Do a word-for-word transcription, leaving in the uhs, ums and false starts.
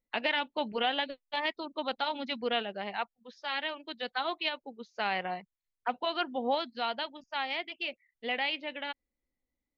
अगर आपको बुरा लगा है तो उनको बताओ मुझे बुरा लगा है, आपको गुस्सा आ रहा है उनको जताओ कि आपको गुस्सा आ रहा है। आपको अगर बहुत ज्यादा गुस्सा आया है, देखिए लड़ाई झगड़ा